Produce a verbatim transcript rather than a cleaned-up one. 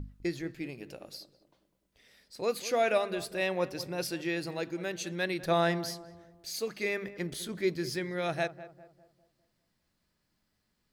is repeating it to us. So let's try to understand what this message is. And like we mentioned many times, Psukim in Psukei de Zimra have